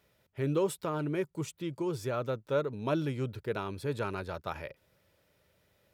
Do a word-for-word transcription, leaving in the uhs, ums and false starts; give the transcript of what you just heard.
ہندوستان میں کشتی کو زیادہ تر ملّ یدھ کے نام سے جانا جاتا ہے۔